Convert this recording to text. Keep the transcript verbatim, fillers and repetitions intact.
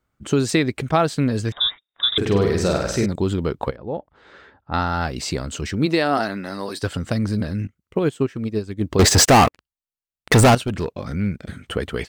So as I say, the comparison is the joy is a saying that goes about quite a lot. Uh, you see it on social media and, and all these different things, and, and probably social media is a good place to start, because that's what in twenty twenty